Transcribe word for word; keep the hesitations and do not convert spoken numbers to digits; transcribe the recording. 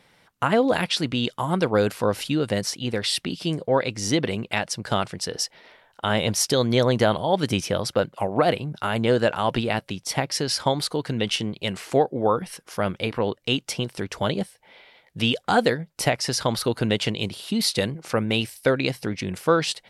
I will actually be on the road for a few events, either speaking or exhibiting at some conferences. I am still nailing down all the details, but already I know that I'll be at the Texas Homeschool Convention in Fort Worth from April eighteenth through twentieth, the other Texas Homeschool Convention in Houston from May thirtieth through June first,